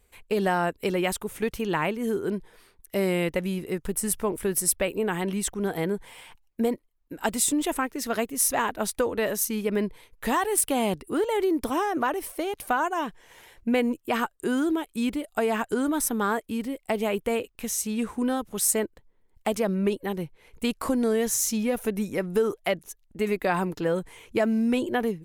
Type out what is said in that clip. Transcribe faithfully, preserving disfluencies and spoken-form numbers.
eller, eller jeg skulle flytte hele lejligheden, øh, da vi øh, på et tidspunkt flyttede til Spanien, og han lige skulle noget andet. Men, og det synes jeg faktisk var rigtig svært at stå der og sige, jamen, gør det, skat, udlev din drøm, var det fedt for dig. Men jeg har øvet mig i det, og jeg har øvet mig så meget i det, at jeg i dag kan sige hundrede procent, at jeg mener det. Det er ikke kun noget, jeg siger, fordi jeg ved, at det vil gøre ham glad. Jeg mener det